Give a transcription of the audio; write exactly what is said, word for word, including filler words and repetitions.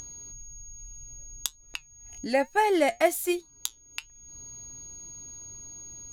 Leƒe le esi.